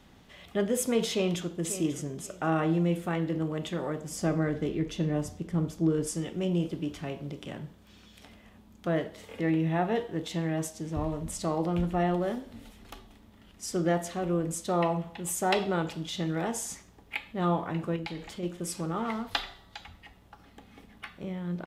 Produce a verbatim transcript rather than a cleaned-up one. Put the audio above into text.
Now this may change with the seasons. Uh, you may find in the winter or the summer that your chin rest becomes loose and it may need to be tightened again. But there you have it. The chin rest is all installed on the violin. So that's how to install the side mounted chin rests. Now I'm going to take this one off and